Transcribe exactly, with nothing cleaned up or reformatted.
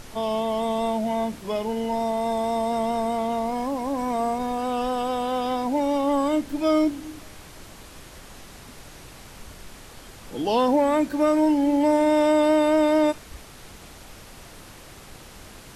الله أكبر الله أكبر الله أكبر الله